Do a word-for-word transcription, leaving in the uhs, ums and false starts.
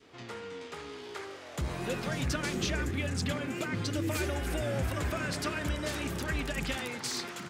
The three-time champions going back to the Final Four for the first time in nearly three decades.